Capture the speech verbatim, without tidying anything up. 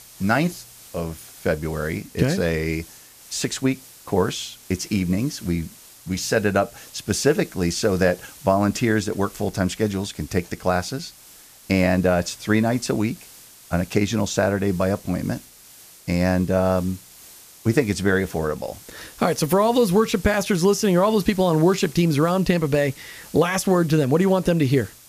ninth of February. It's okay. a six-week course. It's evenings. We we set it up specifically so that volunteers that work full-time schedules can take the classes. And uh, it's three nights a week, an occasional Saturday by appointment. And um, we think it's very affordable. All right, so for all those worship pastors listening or all those people on worship teams around Tampa Bay, last word to them. What do you want them to hear?